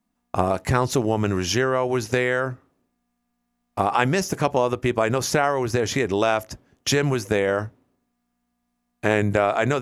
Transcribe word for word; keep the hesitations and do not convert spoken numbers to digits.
Uh, Councilwoman Ruggiero was there. Uh, I missed a couple other people. I know Sarah was there. She had left. Jim was there. And uh, I know